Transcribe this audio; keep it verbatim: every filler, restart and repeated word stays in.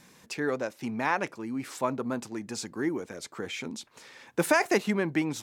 material that thematically we fundamentally disagree with as Christians. The fact that human beings